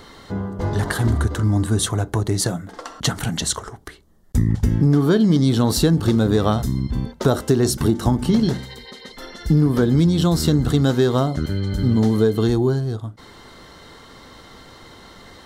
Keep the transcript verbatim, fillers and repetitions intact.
La crème que tout le monde veut sur la peau des hommes. Gianfrancesco Lupi. Nouvelle mini gentienne Primavera. Partez l'esprit tranquille. Nouvelle mini gentienne Primavera. Mauvais vrai wear.